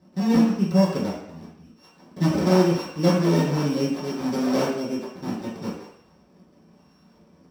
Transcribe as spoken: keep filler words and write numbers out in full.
And when we talk about poverty, we try to splendor in her nature in the light of its consequence.